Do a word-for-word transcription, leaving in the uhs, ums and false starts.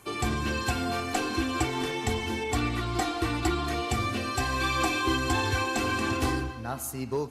নাচিব